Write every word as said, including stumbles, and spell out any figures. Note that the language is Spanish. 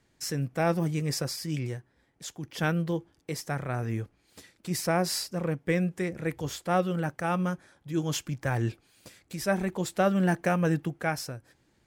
sentado allí en esa silla, escuchando esta radio. Quizás de repente recostado en la cama de un hospital. Quizás recostado en la cama de tu casa,